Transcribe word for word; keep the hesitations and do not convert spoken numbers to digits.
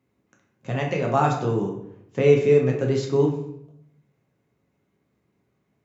Can I take a bus to Fairfield Methodist School?